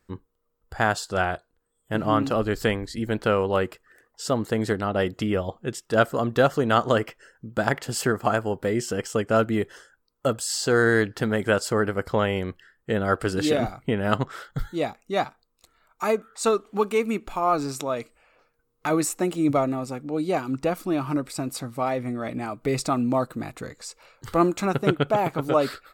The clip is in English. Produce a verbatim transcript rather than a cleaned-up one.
past that and mm-hmm. on to other things, even though like some things are not ideal. It's def I'm definitely not like back to survival basics. Like that would be absurd to make that sort of a claim in our position, yeah. you know? yeah, yeah. I so what gave me pause is like I was thinking about it and I was like, well, yeah, I'm definitely one hundred percent surviving right now based on Mark metrics. But I'm trying to think back of like